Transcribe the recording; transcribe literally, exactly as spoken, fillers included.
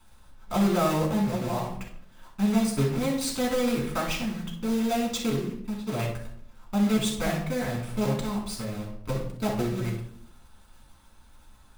Although I'm alarmed, I must admit that a Freshened will lay to at length under spanker and fore topsail, but double reef.